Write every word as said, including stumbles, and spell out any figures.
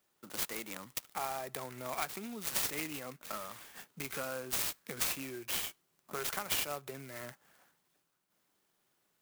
The stadium? I don't know. I think it was the stadium. Oh. Because it was huge. But it was kind of shoved in there.